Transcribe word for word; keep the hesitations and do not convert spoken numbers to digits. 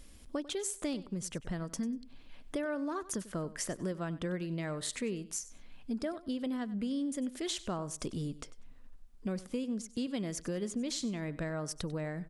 Why, just think, Mister Pendleton, there are lots of folks that live on dirty, narrow streets and don't even have beans and fish balls to eat, nor things even as good as missionary barrels to wear.